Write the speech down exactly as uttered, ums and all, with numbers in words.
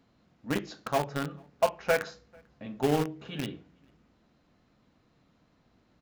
Ritz-Carlton, Optrex and Gold Kili.